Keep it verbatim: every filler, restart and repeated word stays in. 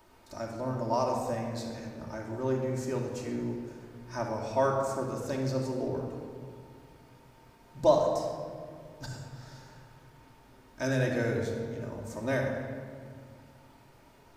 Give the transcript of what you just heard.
I've learned a lot of things, and I really do feel that you have a heart for the things of the Lord. But, and then it goes, you know, from there.